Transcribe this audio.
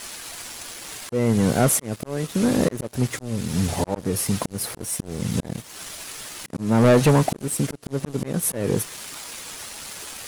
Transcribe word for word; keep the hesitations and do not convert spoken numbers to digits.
Tenho, assim, atualmente não é exatamente um, um hobby, assim, como se fosse, né? Na verdade é uma coisa assim que eu tô levando bem a sério.